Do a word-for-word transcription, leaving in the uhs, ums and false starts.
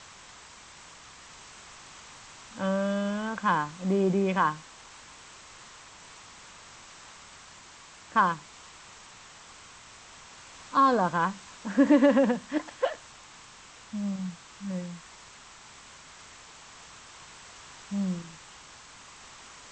เออค่ะดีดีค่ะค่ะอ้าวเหรอคะอืมอืมอืม